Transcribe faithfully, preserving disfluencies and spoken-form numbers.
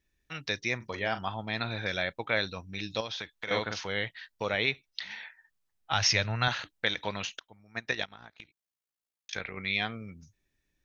bastante tiempo ya, más o menos desde la época del dos mil doce, creo que fue por ahí, hacían unas pele- cono- comúnmente llamadas aquí, se reunían